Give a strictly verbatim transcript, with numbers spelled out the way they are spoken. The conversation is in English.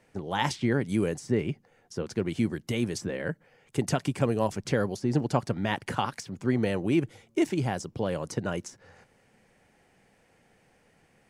last year at U N C. So it's going to be Hubert Davis there. Kentucky coming off a terrible season. We'll talk to Matt Cox from Three Man Weave if he has a play on tonight's